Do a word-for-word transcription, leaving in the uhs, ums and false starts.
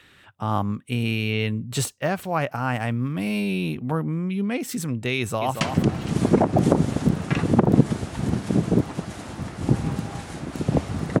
Um, and just F Y I, I may, we're, you may see some days off. Days off.